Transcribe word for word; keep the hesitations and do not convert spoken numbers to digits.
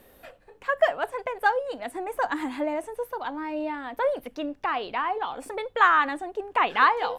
ถ้าเกิดว่าฉันเป็นเจ้าหญิงแล้วฉันไม่เสิร์ฟอาหารทะเลแล้วฉันจะเสิร์ฟอะไรอ่ะเจ้าหญิงจะกินไก่ได้หรอแล้วฉันเป็นปลานะฉันกินไก่ได้หรอ